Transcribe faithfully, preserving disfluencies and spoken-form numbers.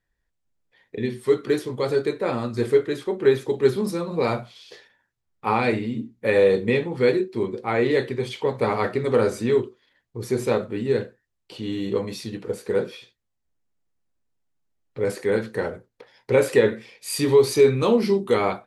Ele foi preso por quase oitenta anos. Ele foi preso, ficou preso, ficou preso uns anos lá. Aí, é, mesmo velho e tudo. Aí, aqui, deixa eu te contar. Aqui no Brasil, você sabia que homicídio prescreve? Prescreve, cara. Prescreve. Se você não julgar